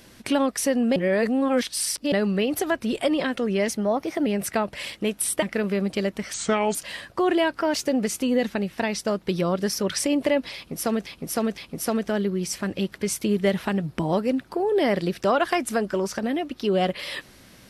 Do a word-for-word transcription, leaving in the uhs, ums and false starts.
Clarkson Mengers, nou mense wat hier in die ateljee is, maak die gemeenskap net sterker om weer met julle te gesels. Corlia Karsten, bestuurder van die Vrystaat Bejaardesorgsentrum en saam met en saam met en saam met haar Louise van Eck, bestuurder van Bargain Corner, liefdadigheidswinkel. Ons gaan nou 'n bietjie hoor